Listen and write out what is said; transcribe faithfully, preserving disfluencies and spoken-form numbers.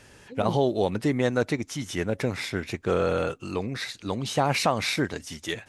然后我们这边呢，这个季节呢，正是这个龙龙虾上市的季节。